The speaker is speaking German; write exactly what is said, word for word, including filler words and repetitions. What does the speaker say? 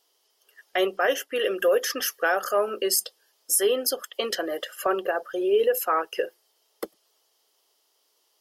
Ein Beispiel im deutschen Sprachraum ist "Sehnsucht Internet" von Gabriele Farke.